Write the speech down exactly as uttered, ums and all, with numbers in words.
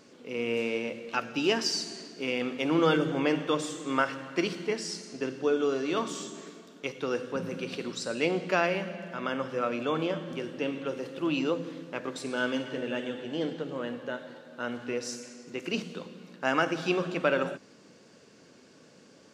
eh, Abdías, eh, en uno de los momentos más tristes del pueblo de Dios, esto después de que Jerusalén cae a manos de Babilonia y el templo es destruido aproximadamente en el año quinientos noventa antes de Cristo. Además dijimos que para los